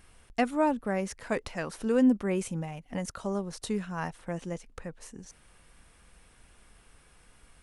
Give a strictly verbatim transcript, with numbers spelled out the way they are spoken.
Everard Grey's coattails flew in the breeze he made, and his collar was too high for athletic purposes.